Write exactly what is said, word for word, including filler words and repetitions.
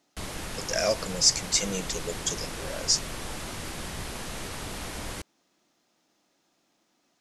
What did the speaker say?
But the alchemist continued to look to the horizon.